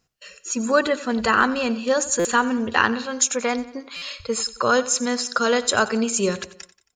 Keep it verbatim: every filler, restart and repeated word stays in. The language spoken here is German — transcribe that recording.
Sie wurde von Damien Hirst zusammen mit anderen Studenten des Goldsmiths College organisiert.